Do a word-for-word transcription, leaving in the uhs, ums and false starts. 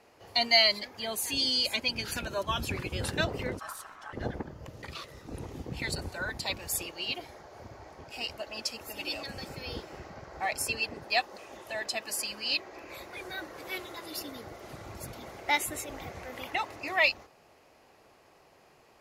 And then you'll see, I think in some of the lobster videos, oh, here's another one. Here's a third type of seaweed. Hey, let me take the seaweed video. Number three. All right, seaweed, yep, third type of seaweed. Wait, Mom, I found another seaweed. That's the same type, Ruby. Nope, you're right.